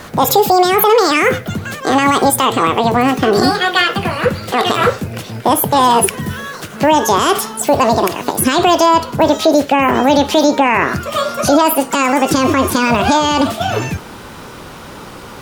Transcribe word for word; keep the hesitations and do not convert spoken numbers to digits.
There's two females and a male. And I'll let you start however you want, honey. Okay, I got the girl. Okay. This is Bridget. Sweet, let me get in her face. Hi, Bridget. We're the pretty girl. We're the pretty girl. She has this uh, little ten point tail on her head.